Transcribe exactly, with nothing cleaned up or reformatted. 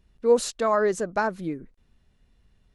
Your star is above you.